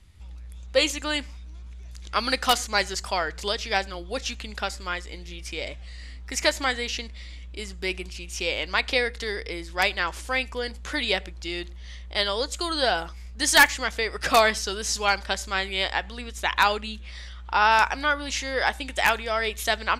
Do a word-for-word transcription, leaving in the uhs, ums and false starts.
basically, I'm going to customize this car to let you guys know what you can customize in G T A. Because customization is big in G T A. And my character is right now Franklin. Pretty epic dude. And uh, let's go to the... This is actually my favorite car, so this is why I'm customizing it. I believe it's the Audi. Uh, I'm not really sure. I think it's the Audi R eighty-seven. I'm